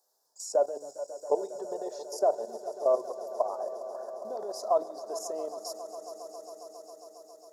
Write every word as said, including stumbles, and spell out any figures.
seven, fully diminished seven of five. Notice I'll use the same